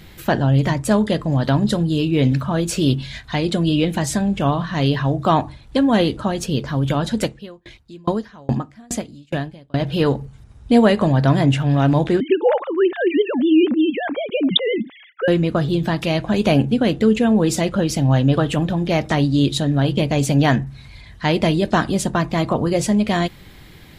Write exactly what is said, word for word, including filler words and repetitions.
佛羅里達州嘅共和黨眾議員蓋茨喺眾議院發生咗係口角，因為蓋茨投咗出席票，而冇投麥卡錫議長嘅嗰一票。呢位共和黨人從來冇表示過佢會推選眾議院議長嘅競選。對美國憲法嘅規定，呢個亦都將會使佢成為美國總統嘅第二順位嘅繼承人。喺第一百一十八屆國會嘅新一屆，